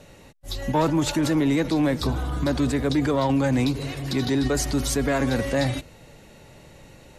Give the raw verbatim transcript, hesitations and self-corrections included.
बहुत मुश्किल से मिली है तू मेरे को, मैं तुझे कभी गवाऊंगा नहीं। ये दिल बस तुझसे प्यार करता है।